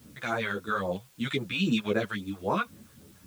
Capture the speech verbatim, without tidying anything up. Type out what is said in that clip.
guy or girl, you can be whatever you want